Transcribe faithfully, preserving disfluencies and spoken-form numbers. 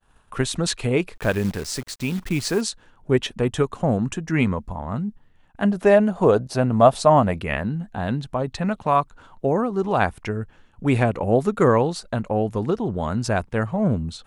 Christmas cake cut into sixteen pieces, which they took home to dream upon, and then hoods and muffs on again, and by ten o'clock or a little after, we had all the girls and all the little ones at their homes.